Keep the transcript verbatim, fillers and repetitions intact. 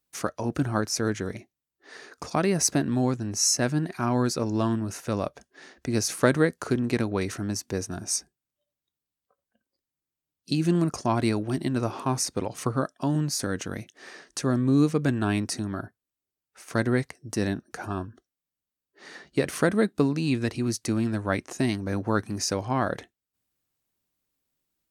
for open heart surgery. Claudia spent more than seven hours alone with Philip because Frederick couldn't get away from his business. Even when Claudia went into the hospital for her own surgery to remove a benign tumor, Frederick didn't come. Yet Frederick believed that he was doing the right thing by working so hard.